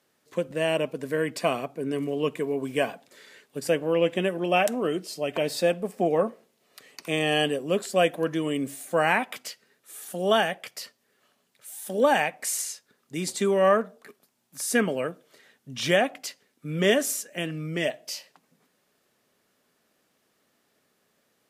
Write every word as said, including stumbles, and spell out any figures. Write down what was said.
put that up at the very top, and then we'll look at what we got. Looks like we're looking at Latin roots, like I said before, and it looks like we're doing fract, flect, flex. These two are similar. Ject, miss, and mit.